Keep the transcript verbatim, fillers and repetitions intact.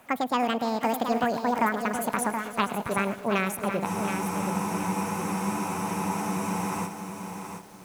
concienciado durante todo este tiempo y hoy aprobamos damos ese paso para que reciban unas ayudas. Unas ayudas.